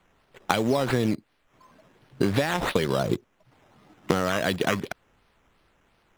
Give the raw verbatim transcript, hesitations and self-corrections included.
I wasn't vastly right. All right, I, I